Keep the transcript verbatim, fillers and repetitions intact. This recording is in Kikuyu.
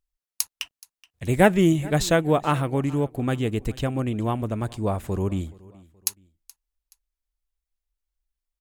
Rigathi Gachagua ahagũrirwo kumagia gĩtĩ kĩa mũnini wa mũthamaki wa bũrũri.